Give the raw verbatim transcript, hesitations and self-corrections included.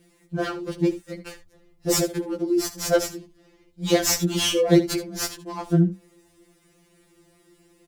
Now let me think. Has everyone the least necessity? Yes, to be sure I do, Mister Marvin.